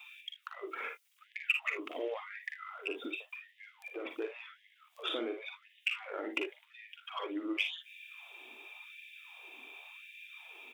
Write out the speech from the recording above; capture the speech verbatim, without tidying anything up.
je prends avec la société où on est installé au sein de la maison médicale, un cabinet de radiologie.